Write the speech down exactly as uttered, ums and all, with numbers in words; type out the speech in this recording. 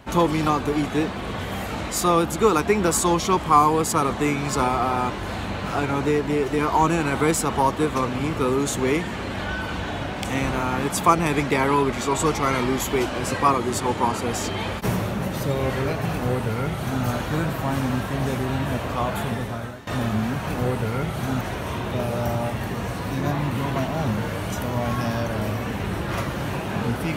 told me not to eat it. So it's good. I think the social power side of things, uh, uh, you know, they, they, they are on it and they're very supportive of me to lose weight. And uh, it's fun having Daryl, which is also trying to lose weight as a part of this whole process. So they let me order, and I couldn't find anything that didn't have carbs from the direct menu to order, and uh, they let me go my own. So I had uh,